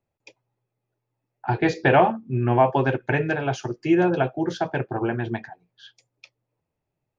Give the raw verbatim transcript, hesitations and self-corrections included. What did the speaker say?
Aquest però, no va poder prendre la sortida de la cursa per problemes mecànics.